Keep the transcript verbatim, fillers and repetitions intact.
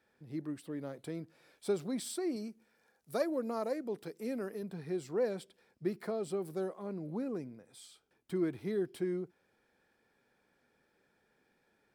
In Hebrews three nineteen says, we see they were not able to enter into His rest because of their unwillingness to adhere to